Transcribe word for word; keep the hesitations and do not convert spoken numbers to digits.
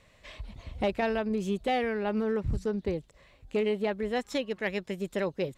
E ca la misitero l'hanno lo fatto un pezzo, che le diablezze che perché petit trauquet.